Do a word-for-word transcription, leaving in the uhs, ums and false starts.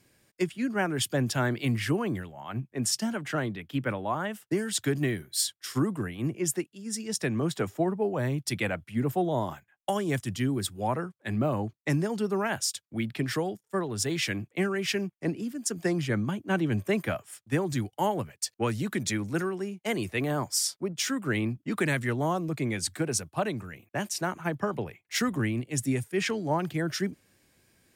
If you'd rather spend time enjoying your lawn instead of trying to keep it alive, there's good news. TruGreen is the easiest and most affordable way to get a beautiful lawn. All you have to do is water and mow, and they'll do the rest. Weed control, fertilization, aeration, and even some things you might not even think of. They'll do all of it, while you can do literally anything else. With TruGreen, you can have your lawn looking as good as a putting green. That's not hyperbole. TruGreen is the official lawn care treatment.